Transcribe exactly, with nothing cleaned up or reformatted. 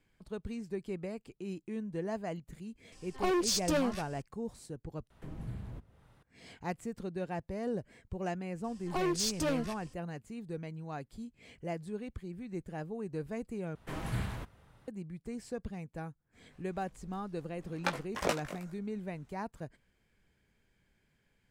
entreprise de Québec et une de Lavaltrie étaient également dans la course pour... À titre de rappel, pour la Maison des aînés et Maison alternative de Maniwaki, la durée prévue des travaux est de vingt et un mois, débuté ce printemps. Le bâtiment devrait être livré pour la fin deux mille vingt-quatre.